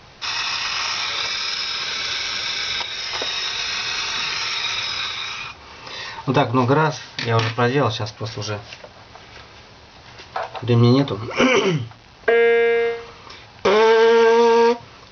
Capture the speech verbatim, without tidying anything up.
Ну так, много раз я уже проделал, сейчас просто уже времени нету.